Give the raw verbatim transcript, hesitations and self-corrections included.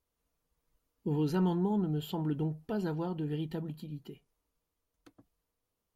Vos amendements ne me semblent donc pas avoir de véritable utilité.